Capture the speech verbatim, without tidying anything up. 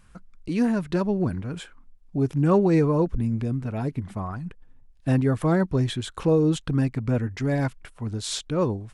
You have double windows with no way of opening them that I can find, and your fireplace is closed to make a better draft for the stove.